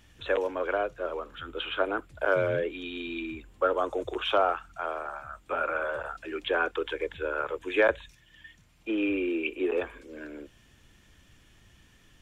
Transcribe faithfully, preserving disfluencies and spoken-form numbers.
Seu a Malgrat, eh, bueno, Santa Susanna, eh, i bueno, van concursar eh, per eh, allotjar tots aquests eh, refugiats i, i bé,